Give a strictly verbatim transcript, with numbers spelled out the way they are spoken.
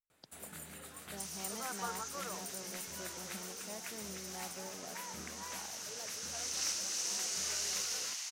The hammock master never lifted. The hammock character never left me inside.